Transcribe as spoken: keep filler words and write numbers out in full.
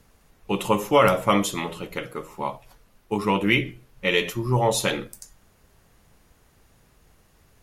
Autrefois la femme se montrait quelquefois, aujourd'hui elle est toujours en scène.